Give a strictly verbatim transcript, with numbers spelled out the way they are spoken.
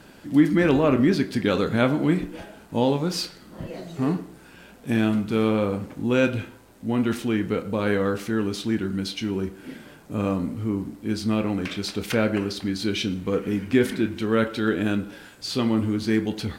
We've made a lot of music together, haven't we? All of us? Huh? And uh, led wonderfully by our fearless leader, Miss Julie, um, who is not only just a fabulous musician, but a gifted director and someone who is able to